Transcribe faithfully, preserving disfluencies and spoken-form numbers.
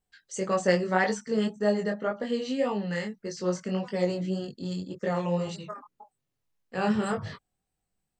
Você consegue vários clientes dali da própria região, né? Pessoas que não querem vir e ir para longe. Aham.